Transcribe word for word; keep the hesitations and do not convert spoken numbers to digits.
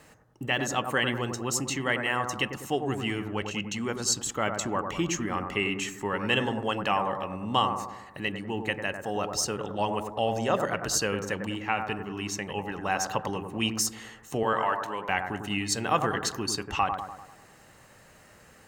That is up for anyone to listen to right now. To get the full review of which, you do have to subscribe to our Patreon page for a minimum one dollar a month, and then you will get that full episode along with all the other episodes that we have been releasing over the last couple of weeks for our throwback reviews and other exclusive podcasts.